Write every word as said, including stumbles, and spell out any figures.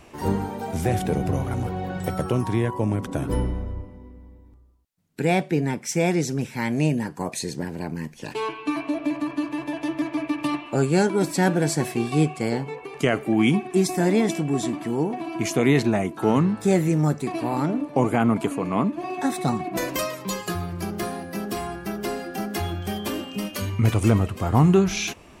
Δεύτερο πρόγραμμα, εκατόν τρία κόμμα επτά. Πρέπει να ξέρεις μηχανή να κόψεις μαύρα μάτια. Ο Γιώργος Τσάμπρας αφηγείται και ακούει ιστορίες του Μπουζουκιού, ιστορίες λαϊκών και δημοτικών οργάνων και φωνών. Αυτό. Με το βλέμμα του παρόντος